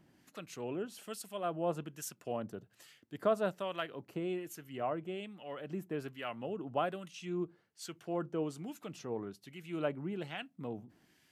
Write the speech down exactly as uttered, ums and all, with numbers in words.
Controllers, first of all, I was a bit disappointed because I thought like, okay, it's a V R game, or at least there's a V R mode. Why don't you support those Move controllers to give you like real hand move